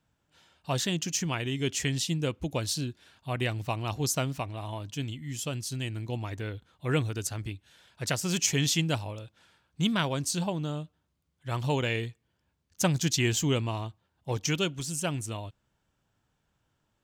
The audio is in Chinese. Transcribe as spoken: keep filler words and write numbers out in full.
好，现在就去买了一个全新的，不管是啊两房啦或三房啦哈，就你预算之内能够买的哦任何的产品啊，假设是全新的好了，你买完之后呢，然后嘞，这样就结束了吗？哦，绝对不是这样子哦。